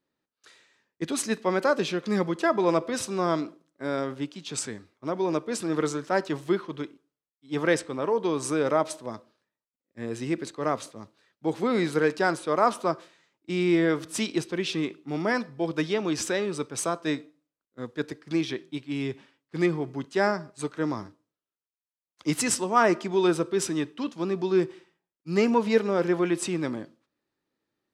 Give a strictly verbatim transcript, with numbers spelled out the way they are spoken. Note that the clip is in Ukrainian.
І тут слід пам'ятати, що книга «Буття» була написана в які часи? Вона була написана в результаті виходу єврейського народу з рабства, з єгипетського рабства. Бог вивів ізраїльтян з цього рабства, і в цей історичний момент Бог дає Мойсею записати п'ятикнижжя і книгу «Буття», зокрема. І ці слова, які були записані тут, вони були неймовірно революційними.